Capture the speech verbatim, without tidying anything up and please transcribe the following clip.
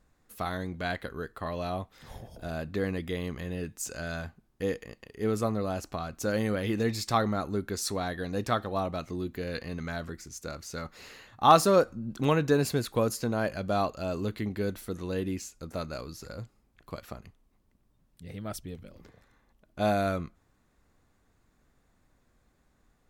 firing back at Rick Carlisle uh, during a game, and it's uh, it it was on their last pod. So anyway, he, they're just talking about Luka's swagger, and they talk a lot about the Luka and the Mavericks and stuff. So also one of Dennis Smith's quotes tonight about uh, looking good for the ladies. I thought that was uh, quite funny. Yeah, he must be available. Um.